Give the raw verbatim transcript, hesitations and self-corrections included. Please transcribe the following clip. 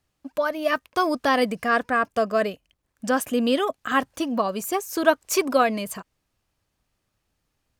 पर्याप्त उत्तराधिकार प्राप्त गरेँ जसले मेरो आर्थिक भविष्य सुरक्षित गर्नेछ।